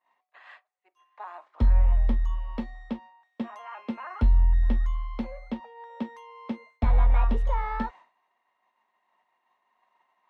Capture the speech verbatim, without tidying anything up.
C'est pas vrai. Salama. Salama Discord.